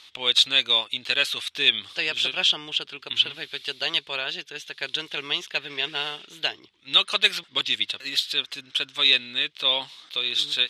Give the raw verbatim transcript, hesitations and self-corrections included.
społecznego interesu w tym... To ja że... przepraszam, muszę tylko mhm. przerwać, powiedzieć oddanie po razie, to jest taka dżentelmeńska wymiana zdań. No kodeks Bodziewicza. Jeszcze ten przedwojenny to, to jeszcze